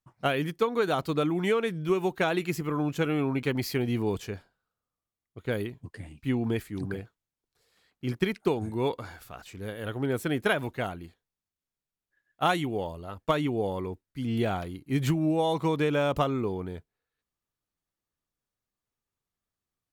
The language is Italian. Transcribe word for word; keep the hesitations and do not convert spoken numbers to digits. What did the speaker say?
Ah, il dittongo è dato dall'unione di due vocali che si pronunciano in un'unica emissione di voce. Ok? Ok. Piume, fiume. Okay. Il trittongo, è facile, è la combinazione di tre vocali. Aiuola, paiuolo, pigliai, il giuoco del pallone.